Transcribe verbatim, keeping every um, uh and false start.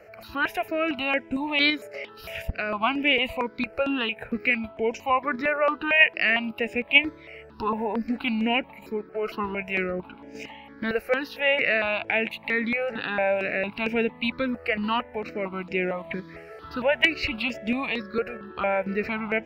First of all, there are two ways. Uh, one way is for people like who can port forward their router, and the second who cannot port forward their router. Now the first way, uh, I'll tell you, uh, I'll tell for the people who cannot port forward their router. So what they should just do is go to um, their favorite web